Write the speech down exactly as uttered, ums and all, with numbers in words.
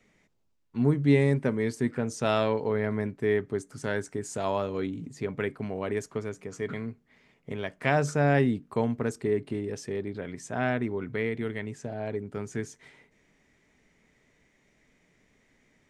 Muy bien, también estoy cansado. Obviamente, pues tú sabes que es sábado y siempre hay como varias cosas que hacer en, en la casa y compras que hay que hacer y realizar y volver y organizar. Entonces,